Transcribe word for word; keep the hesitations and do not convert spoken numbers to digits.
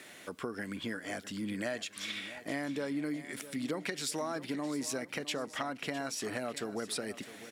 our programming here at the Union Edge. And, uh, you know, if you don't catch us live, you can always uh, catch our podcast and head out to our website at the